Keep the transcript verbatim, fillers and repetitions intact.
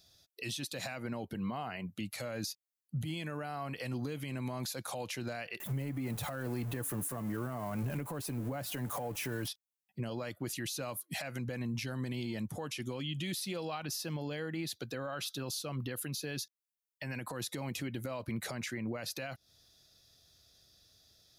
is just to have an open mind, because being around and living amongst a culture that it may be entirely different from your own. And of course, in Western cultures, you know, like with yourself, having been in Germany and Portugal, you do see a lot of similarities, but there are still some differences. And then, of course, going to a developing country in West Africa,